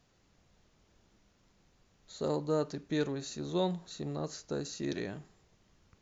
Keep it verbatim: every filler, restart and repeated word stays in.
солдаты первый сезон семнадцатая серия